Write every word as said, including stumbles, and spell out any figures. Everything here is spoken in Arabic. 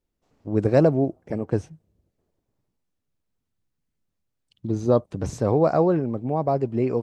واتغلبوا كانوا كسب. بالظبط، بس هو اول المجموعه بعد بلاي